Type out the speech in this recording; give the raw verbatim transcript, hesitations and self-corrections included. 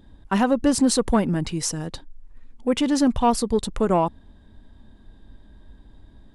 "I have a business appointment," he said, "which it is impossible to put off."